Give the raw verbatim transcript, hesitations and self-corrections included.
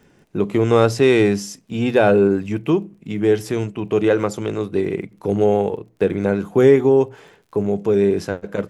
Lo que uno hace es ir al YouTube y verse un tutorial más o menos de cómo terminar el juego, cómo puede sacar